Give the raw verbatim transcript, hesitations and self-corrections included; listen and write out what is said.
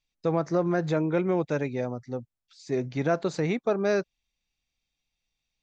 तो मतलब मैं जंगल में उतर गया, मतलब से गिरा तो सही पर मैं।